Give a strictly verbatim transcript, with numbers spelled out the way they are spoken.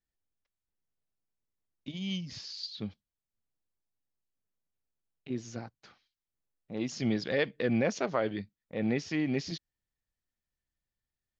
Isso, exato. É esse mesmo. É, é nessa vibe. É nesse, nesse.